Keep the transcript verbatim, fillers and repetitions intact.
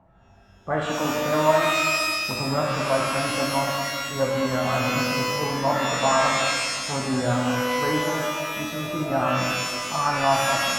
Перші контролювання, особливо бачить одно, я вдіяла нові товари, водія, виїзд, і сім'я, а не